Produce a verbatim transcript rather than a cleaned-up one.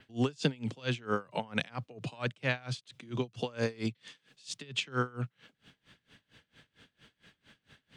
listening pleasure on Apple Podcasts, Google Play, Stitcher,